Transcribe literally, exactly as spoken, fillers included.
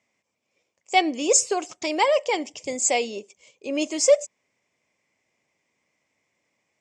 Tamedyezt ur teqqim ara kan deg tensayit, imi tusa-d